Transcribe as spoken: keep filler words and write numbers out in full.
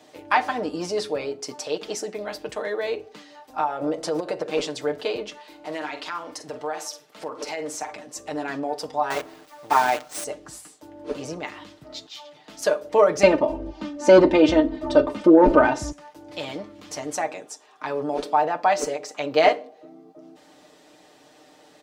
I find the easiest way to take a sleeping respiratory rate um, to look at the patient's rib cage, and then I count the breaths for ten seconds, and then I multiply by six. Easy math. So, for example, say the patient took four breaths in ten seconds. I would multiply that by six and get